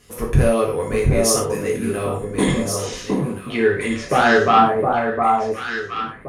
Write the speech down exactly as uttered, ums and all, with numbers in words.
propelled, or maybe it's something that you know, maybe it's something that, you know, you're inspired by. Inspired by.